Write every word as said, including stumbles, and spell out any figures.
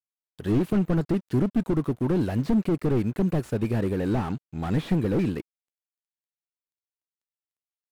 Refund பணத்தை திருப்பி கொடுக்க கூட லஞ்சம் கேட்கிற இன்கம் டாக்ஸ் அதிகாரிகள் எல்லாம் மனுஷங்களே இல்லை.